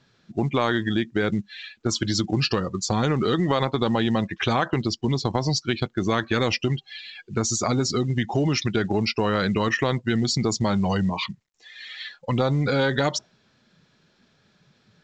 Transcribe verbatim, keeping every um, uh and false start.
Grundlage gelegt werden, dass wir diese Grundsteuer bezahlen. Und irgendwann hatte da mal jemand geklagt und das Bundesverfassungsgericht hat gesagt, ja, das stimmt, das ist alles irgendwie komisch mit der Grundsteuer in Deutschland, wir müssen das mal neu machen. Und dann äh, gab es